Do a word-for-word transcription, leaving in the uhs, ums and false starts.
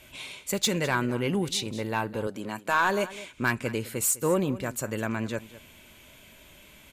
Si accenderanno le luci dell'albero di Natale, ma anche dei festoni in Piazza della Mangiatura.